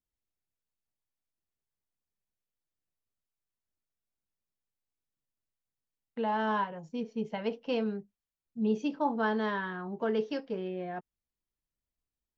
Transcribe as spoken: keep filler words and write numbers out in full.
Claro, sí, sí, sabés que mm, mis hijos van a un colegio que